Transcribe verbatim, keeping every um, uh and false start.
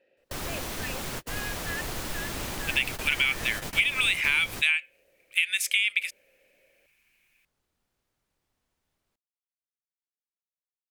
that they can put him out there. We didn't really have that in this game because